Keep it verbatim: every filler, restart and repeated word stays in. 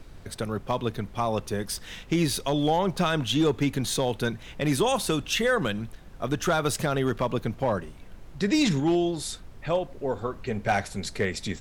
On Republican politics. He's a longtime G O P consultant, and he's also chairman of the Travis County Republican Party. Do these rules help or hurt Ken Paxton's case, do you think?